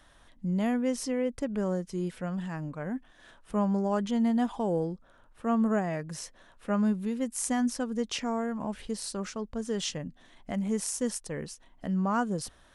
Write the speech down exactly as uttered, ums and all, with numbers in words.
nervous irritability from hunger, from lodging in a hole, from rags, from a vivid sense of the charm of his social position and his sisters' and mother's